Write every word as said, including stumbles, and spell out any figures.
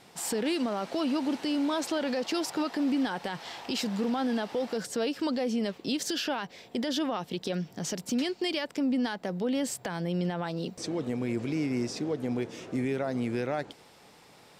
Сыры, молоко, йогурты и масло Рогачевского комбината ищут гурманы на полках своих магазинов и в США, и даже в Африке. Ассортиментный ряд комбината более ста наименований. Сегодня мы и в Ливии, сегодня мы и в Иране, и в Ираке.